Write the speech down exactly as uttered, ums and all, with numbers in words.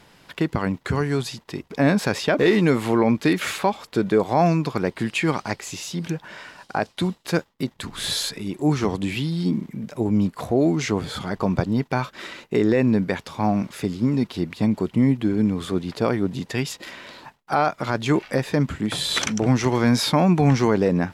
marqué par une curiosité insatiable et une volonté forte de rendre la culture accessible à toutes et tous. Et aujourd'hui, au micro, je serai accompagné par Hélène Bertrand-Féline, qui est bien connue de nos auditeurs et auditrices à Radio F M plus. Bonjour Vincent, bonjour Hélène.